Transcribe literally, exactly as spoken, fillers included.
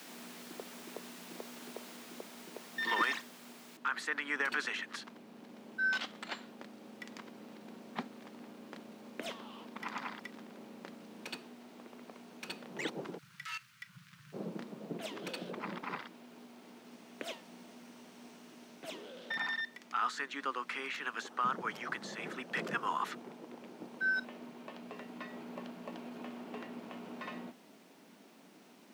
Lloyd, I'm sending you their positions. I'll send you the location of a spot where you can safely pick them off.